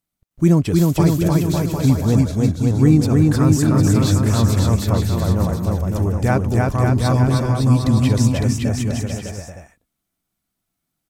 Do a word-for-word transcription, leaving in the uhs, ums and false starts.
We don't just we don't fight, fight, fight, fight, we win, win, win. Greens are constantly to adapt, adapt, adapt. We do just that.